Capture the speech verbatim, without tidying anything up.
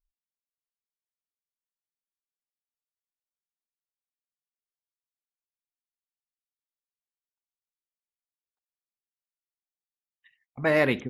Vabbè, Eric,